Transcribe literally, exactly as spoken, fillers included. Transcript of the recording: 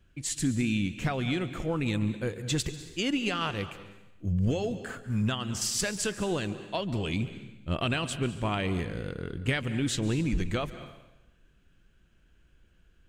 to the Caliunicornian, uh, just idiotic, woke, nonsensical, and ugly uh, announcement by uh, Gavin Mussolini, the governor.